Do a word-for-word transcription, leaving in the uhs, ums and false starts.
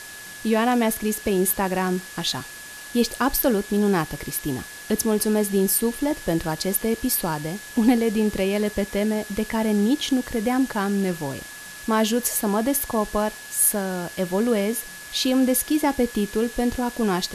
Ioana mi-a scris pe Instagram așa: ești absolut minunată, Cristina. Îți mulțumesc din suflet pentru aceste episoade, unele dintre ele pe teme de care nici nu credeam că am nevoie. Mă ajuți să mă descoper, să evoluez și îmi deschizi apetitul pentru a cunoaște